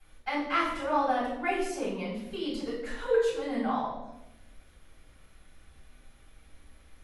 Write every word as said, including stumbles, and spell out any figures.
And after all that racing and fee to the coachman and all.